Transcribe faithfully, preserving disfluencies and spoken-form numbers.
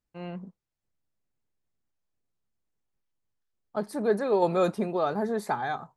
嗯，啊，这个这个我没有听过，它是啥呀？